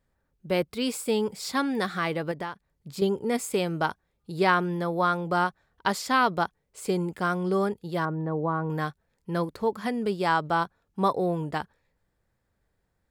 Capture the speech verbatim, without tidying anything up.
ꯕꯦꯇ꯭ꯔꯤꯁꯤꯡ, ꯁꯝꯅ ꯍꯥꯏꯔꯕꯗ ꯖꯤꯟꯛꯅ ꯁꯦꯝꯕ ꯌꯥꯝꯅ ꯋꯥꯡꯕ ꯑꯁꯥꯕ ꯁꯤꯟꯀꯥꯡꯂꯣꯟ ꯌꯥꯝꯅ ꯋꯥꯡꯅ ꯅꯧꯊꯣꯛꯍꯟꯕ ꯌꯥꯕ ꯃꯑꯣꯡꯗ